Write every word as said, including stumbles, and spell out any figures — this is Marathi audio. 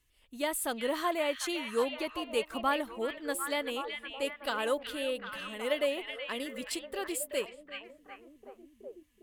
या संग्रहालयाची योग्य ती देखभाल होत नसल्याने ते काळोखे, घाणेरडे आणि विचित्र दिसते.